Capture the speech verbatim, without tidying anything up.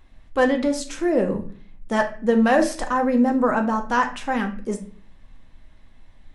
But it is true that the most I remember about that tramp is